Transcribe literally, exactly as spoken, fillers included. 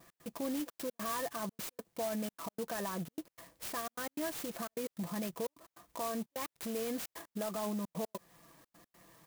शैक्षणिक सुधार आवश्यक पर्नेहरूका लागि सामान्य सिफारिस भनेको कन्ट्याक्ट लेन्स लगाउनु हो।